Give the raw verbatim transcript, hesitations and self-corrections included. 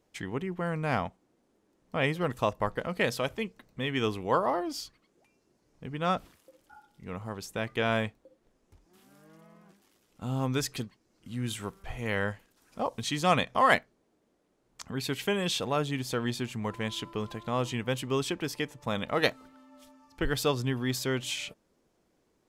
Tree, what are you wearing now? Oh, he's wearing a cloth parka. Okay, so I think maybe those were ours? Maybe not. You're gonna harvest that guy. Um, this could use repair. Oh, and she's on it. Alright. Research finished. Allows you to start researching more advanced shipbuilding technology and eventually build a ship to escape the planet. Okay. Let's pick ourselves a new research.